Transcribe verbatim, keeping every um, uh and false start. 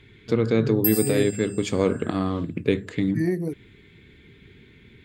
तो रहता है तो वो भी बताइए, ठीक फिर कुछ और आ, देखेंगे। ठीक है।